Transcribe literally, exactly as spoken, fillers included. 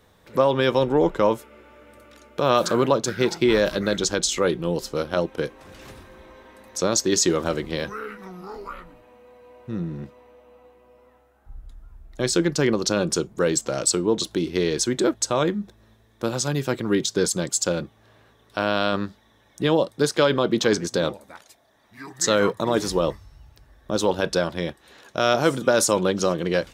Valmir von Rorkov. But I would like to hit here and then just head straight north for help it. So that's the issue I'm having here. Hmm. I still can take another turn to raise that, so we will just be here. So we do have time, but that's only if I can reach this next turn. Um, you know what? This guy might be chasing us down. So I might as well. Might as well head down here. Uh, hopefully the bear soundlings aren't going to get